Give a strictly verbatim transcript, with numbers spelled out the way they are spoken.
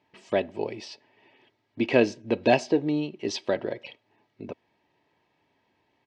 Fred voice. Because the best of me is Frederick.